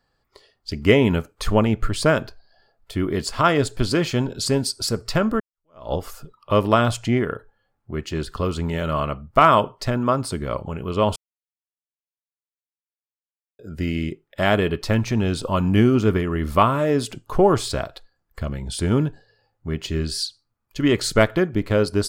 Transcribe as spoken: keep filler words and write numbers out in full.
It's a gain of twenty percent to its highest position since September twelfth of last year, which is closing in on about ten months ago when it was also. The added attention is on news of a revised core set coming soon, which is to be expected because this